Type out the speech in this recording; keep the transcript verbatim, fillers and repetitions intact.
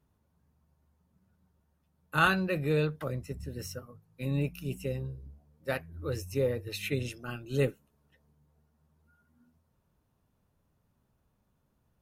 And the girl pointed to the south, indicating that it was there the strange man lived.